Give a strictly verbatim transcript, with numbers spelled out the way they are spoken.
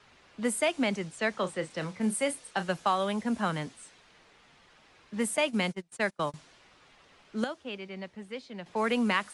The segmented circle system consists of the following components. The segmented circle, located in a position affording maximum